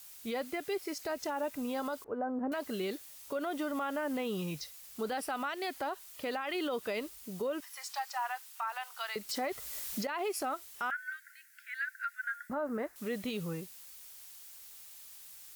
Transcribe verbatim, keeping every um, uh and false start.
यद्यपि शिष्टाचारक नियमक उल्लंघनक लेल कोनो जुर्माना नहि अछि, मुदा सामान्यतः खेलाड़ी लोकनि गोल्फ शिष्टाचारक पालन करैत छथि जाहिसँ आन लोकनिक खेलक अपन अनुभवमे वृद्धि होय।